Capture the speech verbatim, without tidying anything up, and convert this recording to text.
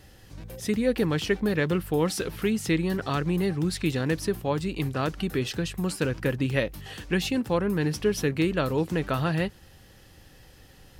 Syria के मशरिक में rebel force free Syrian army ने रूस की जानिब से फौजी इमदाद की पेशकश मुस्तरद कर दी है। रशियन फॉरेन मिनिस्टर सर्गेई लारोव ने कहा है